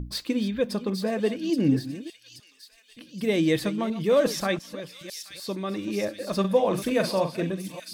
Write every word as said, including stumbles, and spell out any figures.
skrivet så att de väver in grejer så att man gör sidequests som man är, alltså valfria saker